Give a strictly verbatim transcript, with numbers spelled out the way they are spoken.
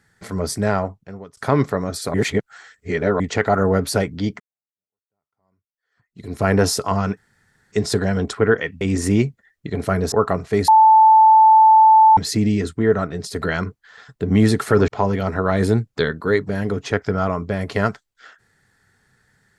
from us now and what's come from us on your show. You check out our website, geek. You can find us on Instagram and Twitter at A Z. You can find us work on Facebook. C D is Weird on Instagram. The music for the Polygon Horizon. They're a great band. Go check them out on Bandcamp.